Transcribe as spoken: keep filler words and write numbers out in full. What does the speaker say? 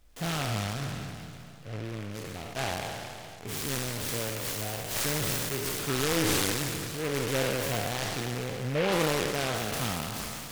creation, more than